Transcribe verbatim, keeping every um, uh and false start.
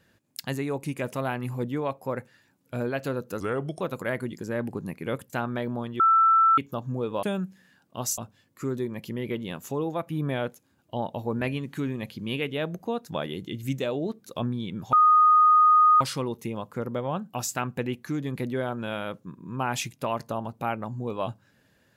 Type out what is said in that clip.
ezért jó ki kell találni, hogy jó, akkor letöltött az e-bookot, akkor elküldjük az e-bookot neki rögtön, meg mondjuk két nap múlva azt küldünk neki még egy ilyen follow-up e-mailt, ahol megint küldünk neki még egy e-bookot, vagy egy, egy videót, ami hasonló témakörbe van, aztán pedig küldünk egy olyan másik tartalmat pár nap múlva